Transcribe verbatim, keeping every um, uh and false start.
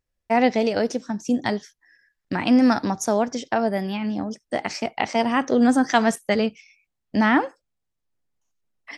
سعر غالي، قالت لي بخمسين ألف. مع إني ما, ما تصورتش أبدا، يعني قلت آخر آخرها هتقول مثلا خمس تلاف. نعم.